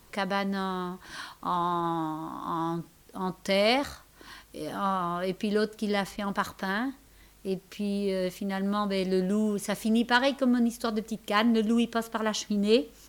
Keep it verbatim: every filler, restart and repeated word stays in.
cabane en, en, en, en terre, et, en, et puis l'autre qui l'a fait en parpaing. Et puis euh, finalement, ben, le loup, ça finit pareil comme une histoire de petite canne. Le loup, il passe par la cheminée.